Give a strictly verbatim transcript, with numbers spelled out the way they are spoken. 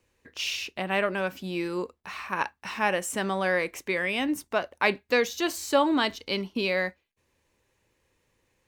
And I don't know if you ha- had a similar experience, but I there's just so much in here